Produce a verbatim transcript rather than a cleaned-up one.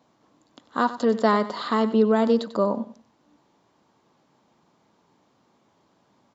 After that, I'll be ready to go.